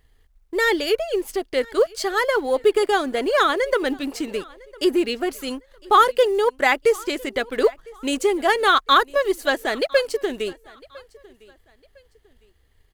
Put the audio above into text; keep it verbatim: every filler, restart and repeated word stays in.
నా లేడీ ఇన్స్ట్రక్టర్కు చాలా ఓపికగా ఉందని ఆనందమనిపించింది, ఇది రివర్సింగ్, పార్కింగ్ను ప్రాక్టీస్ చేసేటప్పుడు నిజంగా నా ఆత్మవిశ్వాసాన్ని పెంచుతుంది.